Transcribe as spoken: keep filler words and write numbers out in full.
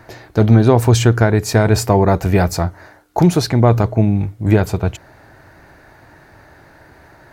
dar Dumnezeu a fost Cel care ți-a restaurat viața. Cum s-a schimbat acum viața ta?